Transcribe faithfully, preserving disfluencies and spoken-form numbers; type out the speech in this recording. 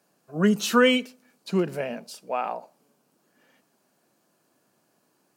Retreat to advance. Wow.